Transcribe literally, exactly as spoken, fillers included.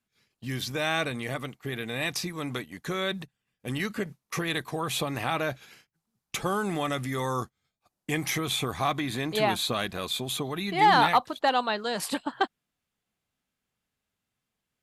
use that, and you haven't created an Etsy one, but you could, and you could create a course on how to turn one of your interests or hobbies into yeah. a side hustle. So what do you yeah, do next? Yeah, I'll put that on my list.